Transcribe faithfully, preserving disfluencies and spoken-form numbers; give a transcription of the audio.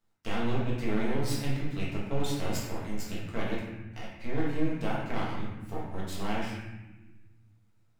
Download materials and complete the post test for instant credit at peerreview.com forward slash